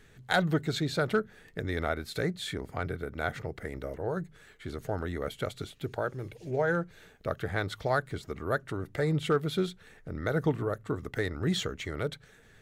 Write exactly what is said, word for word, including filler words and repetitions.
Advocacy Center in the United States. You'll find it at national pain dot org. She's a former U S Justice Department lawyer. Doctor Hans Clark is the Director of Pain Services and Medical Director of the Pain Research Unit.